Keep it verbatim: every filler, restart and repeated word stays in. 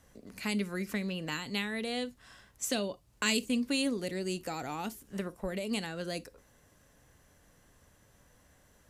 kind of reframing that narrative. So I think we literally got off the recording and I was like,